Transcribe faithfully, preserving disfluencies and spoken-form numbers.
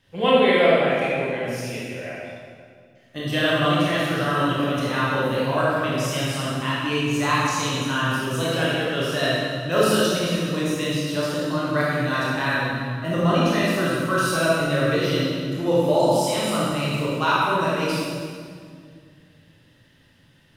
One way or another, I think we're going to see it trapped. And Jenna, money transfers aren't only coming to Apple, they are coming to Samsung at the exact same time. So it's like Johnny Crypto said, no such thing as a coincidence, just an unrecognized pattern. And the money transfers are first set up in their vision to evolve Samsung Pay into a platform that makes